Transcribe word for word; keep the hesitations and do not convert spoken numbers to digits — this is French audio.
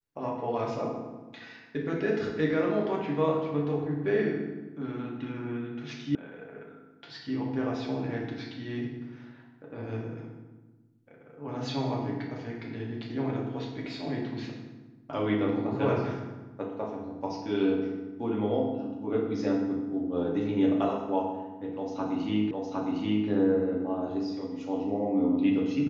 par rapport à ça. Et peut-être également, toi, tu vas, tu vas t'occuper euh, de, de tout ce qui est, euh, tout ce qui est opérationnel, tout ce qui est euh, relation avec, avec les, les clients et la prospection et tout ça. Ah oui, tu as tout à Donc fait voilà. raison. Tu as tout à fait raison. Parce que pour le moment, je me trouve épuisé un peu pour euh, définir à la fois mes plans stratégiques, euh, ma gestion du changement, mon leadership.